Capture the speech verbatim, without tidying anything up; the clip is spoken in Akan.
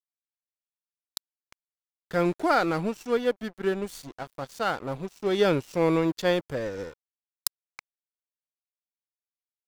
Kanko a n'ahosuo yɛ bibire no si afasa a n'ahosuo yɛ nson no nkyɛn pɛɛ.